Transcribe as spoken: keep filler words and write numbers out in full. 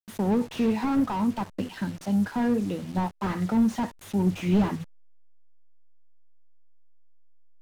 府駐香港特別行政區聯絡辦公室副主任。